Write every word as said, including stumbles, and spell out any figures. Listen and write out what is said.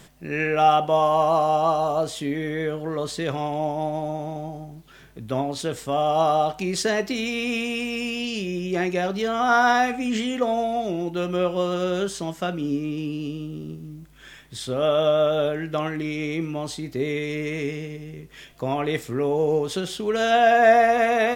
Là-bas sur l'océan, dans ce phare qui scintille, un gardien vigilant demeure sans famille. Seul dans l'immensité, quand les flots se soulèvent,